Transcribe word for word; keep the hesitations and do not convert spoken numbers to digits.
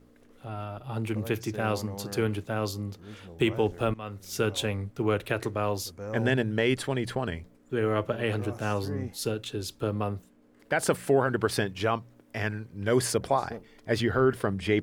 uh, one hundred fifty thousand to two hundred thousand people per month searching the word kettlebells. And then in May twenty twenty, we were up at eight hundred thousand searches per month. That's a four hundred percent jump and no supply. As you heard from J